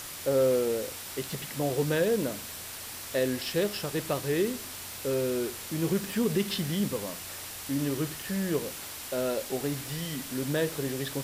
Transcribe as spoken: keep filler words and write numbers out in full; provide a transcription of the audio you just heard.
euh, est typiquement romaine. Elle cherche à réparer euh, une rupture d'équilibre, une rupture, euh, aurait dit le maître des jurisconsultes,